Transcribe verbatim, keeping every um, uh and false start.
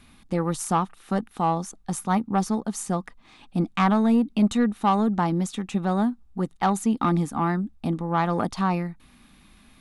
There were soft footfalls, a slight rustle of silk, and Adelaide entered, followed by Mister Travilla, with Elsie on his arm, in bridal attire.